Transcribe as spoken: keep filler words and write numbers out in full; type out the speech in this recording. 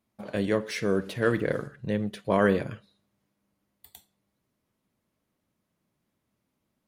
a Yorkshire Terrier named Varia.